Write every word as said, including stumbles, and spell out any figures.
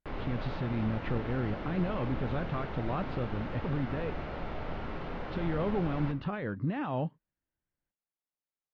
Kansas City metro area. I know, because I talk to lots of them every day. So you're overwhelmed and tired. Now,